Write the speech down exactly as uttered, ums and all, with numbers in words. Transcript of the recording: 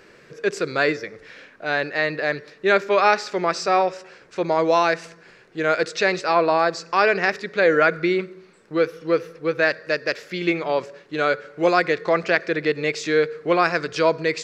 It's amazing. And, and, and, you know, for us, for myself, for my wife, you know, it's changed our lives. I don't have to play rugby with, with, with that, that, that feeling of, you know, will I get contracted again next year? Will I have a job next year?